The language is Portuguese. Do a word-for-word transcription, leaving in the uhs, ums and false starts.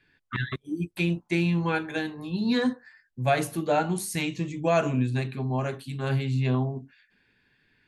E quem tem uma graninha vai estudar no centro de Guarulhos, né? Que eu moro aqui na região